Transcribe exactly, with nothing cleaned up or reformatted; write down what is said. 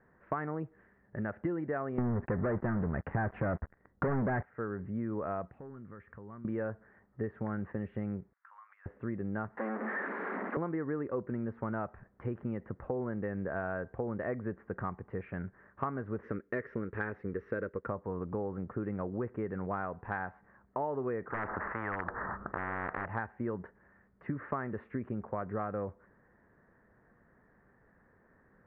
Finally, enough dilly-dallying, let's get right down to my catch-up. Going back for review, uh, Poland versus Colombia. This one finishing Colombia three to nothing. Colombia really opening this one up, taking it to Poland, and uh, Poland exits the competition. James with some excellent passing to set up a couple of the goals, including a wicked and wild pass all the way across the field uh, at half field to find a streaking Cuadrado.